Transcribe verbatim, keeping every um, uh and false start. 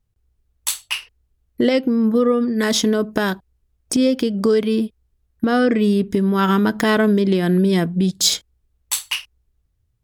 Lake Mburu National Park tye ki godi ma ori pi mwaka makato milion mia abic.